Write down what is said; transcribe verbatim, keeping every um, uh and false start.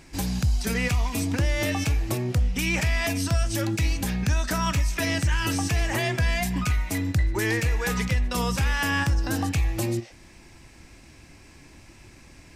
To Leon's place, he had such a beat look on his face. I said, hey man, where, where'd you get those eyes?